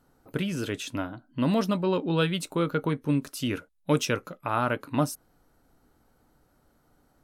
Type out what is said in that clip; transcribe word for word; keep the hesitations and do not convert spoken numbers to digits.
Призрачно, но можно было уловить кое-какой пунктир, очерк арок, мост.